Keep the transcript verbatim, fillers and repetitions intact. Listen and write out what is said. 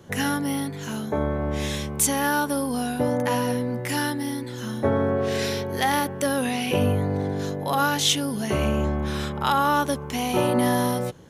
Coming home, tell the world I'm coming home. Let the rain wash away all the pain of